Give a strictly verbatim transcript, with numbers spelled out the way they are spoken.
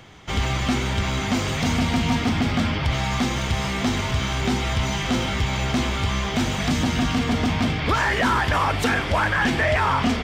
En la noche o en el día.